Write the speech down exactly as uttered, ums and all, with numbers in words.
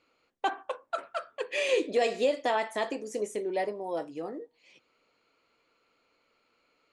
Yo ayer estaba chata y puse mi celular en modo avión